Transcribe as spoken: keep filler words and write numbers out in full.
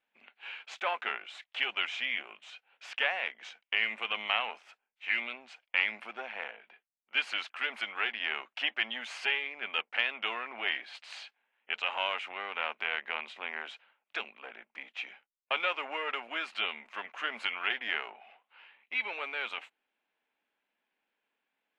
Stalkers kill their shields. Skags aim for the mouth. Humans aim for the head. This is Crimson Radio, keeping you sane in the Pandoran wastes. It's a harsh world out there, gunslingers. Don't let it beat you. Another word of wisdom from Crimson Radio. Even when there's a